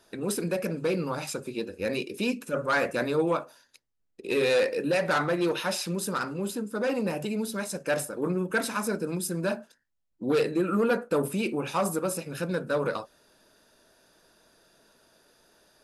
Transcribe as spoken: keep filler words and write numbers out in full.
الموسم ده كان باين انه هيحصل فيه كده، يعني في تتبعات، يعني هو آه، اللعب عمال يوحش موسم عن موسم، فباين ان هتيجي موسم يحصل كارثه، وانه الكارثه حصلت الموسم ده، ولولا التوفيق والحظ بس احنا خدنا الدوري. اه